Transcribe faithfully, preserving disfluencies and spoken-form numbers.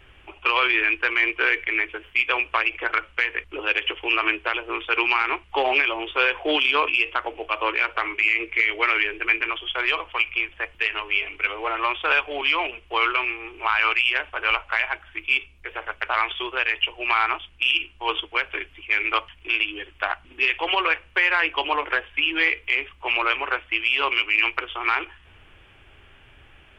mostró evidentemente de que necesita un país que respete los derechos fundamentales de un ser humano, con el once de julio y esta convocatoria también que, bueno, evidentemente no sucedió, que fue el quince de noviembre. Pero bueno, el once de julio un pueblo en mayoría salió a las calles a exigir que se respetaran sus derechos humanos y, por supuesto, exigiendo libertad. De cómo lo espera y cómo lo recibe es como lo hemos recibido, en mi opinión personal,